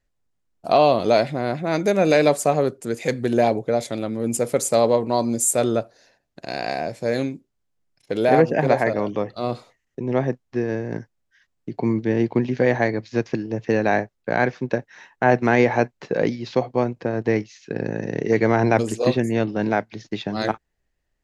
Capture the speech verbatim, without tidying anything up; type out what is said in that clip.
اه لا، احنا احنا عندنا العيلة بصراحة بت... بتحب اللعب وكده، عشان لما بنسافر سوا بقى بنقعد نتسلى. آه فاهم، في يا اللعب باشا احلى وكده ف حاجه والله، اه. ان الواحد آه، يكون يكون ليه في اي حاجه، بالذات في ال- في الالعاب. عارف انت قاعد مع اي حد، اي صحبه، انت دايس آه، يا جماعه نلعب بلاي ستيشن، بالظبط. يلا نلعب بلاي ستيشن. معاك.